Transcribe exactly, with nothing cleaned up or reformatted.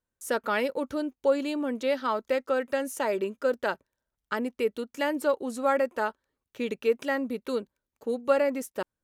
सकाळीं उठून पयलीं म्हणजे हांव ते कर्टन्स सायडीक करतां आनी तेतूंतल्यान जो उजवाड येता खिडकेंतल्यान भितून खूब बरें दिसता.